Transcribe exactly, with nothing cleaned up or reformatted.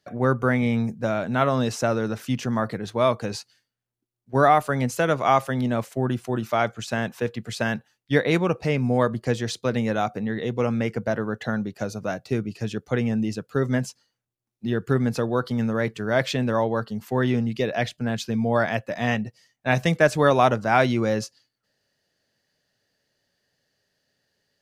we're bringing the, not only the seller, the future market as well, because we're offering, instead of offering, you know, forty, forty-five percent, fifty percent, you're able to pay more because you're splitting it up, and you're able to make a better return because of that too, because you're putting in these improvements. Your improvements are working in the right direction. They're all working for you, and you get exponentially more at the end. And I think that's where a lot of value is.